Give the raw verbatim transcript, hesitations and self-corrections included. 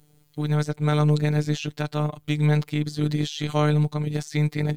úgynevezett melanogenezésük, tehát a pigmentképződési hajlamok, ami ugye szintén egy